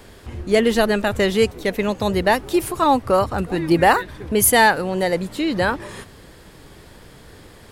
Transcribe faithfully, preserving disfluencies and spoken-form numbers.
Il y a le jardin partagé qui a fait longtemps débat, qui fera encore un peu de débat, mais ça, on a l'habitude, hein.